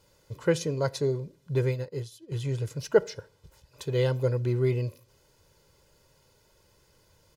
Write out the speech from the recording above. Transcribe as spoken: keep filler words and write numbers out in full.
And Christian Lectio Divina is, is usually from Scripture. Today I'm going to be reading